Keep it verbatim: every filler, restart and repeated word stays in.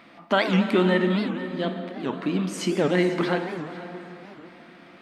Hatta ilk önerimi yap, yapayım, sigarayı bırak.